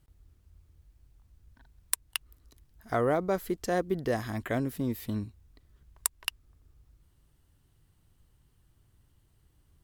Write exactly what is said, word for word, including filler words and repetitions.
Awuraba fitaa bi da hankra no mfimfini.